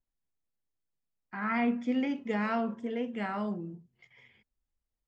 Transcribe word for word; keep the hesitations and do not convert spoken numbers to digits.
Ai, que legal, que legal.